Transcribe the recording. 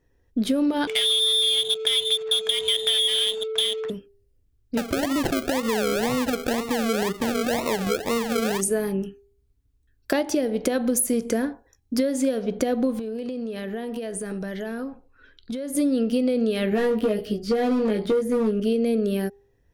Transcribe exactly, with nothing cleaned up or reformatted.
Juma vipande sita vya rangi tatu vimepangwa ovyo mezani. Kati ya vitabu sita, jozi ya vitabu viwili ni ya rangi ya zambarau, jozi nyingine ni ya rangi ya kijani na jozi nyingine ni ya